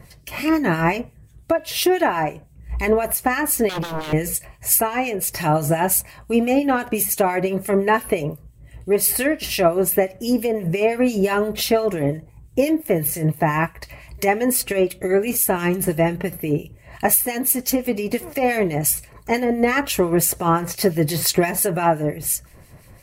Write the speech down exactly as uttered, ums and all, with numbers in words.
Can I? But should I? And what's fascinating is science tells us we may not be starting from nothing. Research shows that even very young children, infants in fact, demonstrate early signs of empathy, a sensitivity to fairness, and a natural response to the distress of others.